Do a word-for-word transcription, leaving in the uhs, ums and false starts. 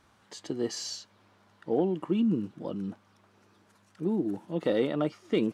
to this all green one. Ooh, okay, and I think